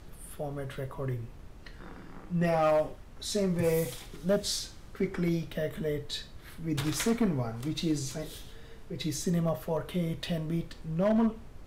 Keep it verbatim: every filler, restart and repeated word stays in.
format recording. Now same way, let's quickly calculate with the second one, which is which is Cinema four K ten bit. Normal